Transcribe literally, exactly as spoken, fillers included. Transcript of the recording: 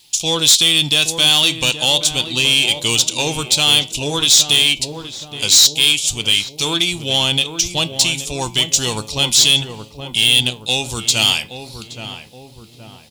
Florida State in Death Valley, but ultimately it goes to overtime. Florida State escapes with a thirty-one twenty-four victory over Clemson in overtime.